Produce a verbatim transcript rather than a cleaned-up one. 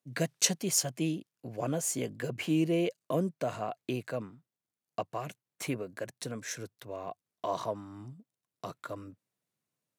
गच्छति सति वनस्य गभीरे अन्तः एकम् अपार्थिवगर्जनं श्रुत्वा अहम् अकम्पे।